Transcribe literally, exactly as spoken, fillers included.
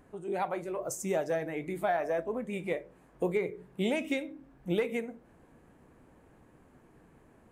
तो जो यहाँ भाई चलो अस्सी आ जाए ना पचासी आ जाए तो भी ठीक है, ओके। लेकिन लेकिन